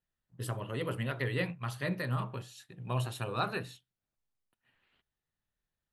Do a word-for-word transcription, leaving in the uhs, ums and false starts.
Pensamos, oye, pues mira qué bien, más gente, ¿no? Pues vamos a saludarles.